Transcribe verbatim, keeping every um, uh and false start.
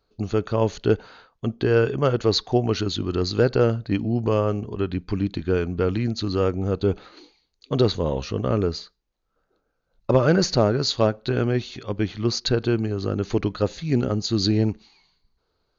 verkaufte und der immer etwas Komisches über das Wetter, die U-Bahn oder die Politiker in Berlin zu sagen hatte, und das war auch schon alles. Aber eines Tages fragte er mich, ob ich Lust hätte, mir seine Fotografien anzusehen,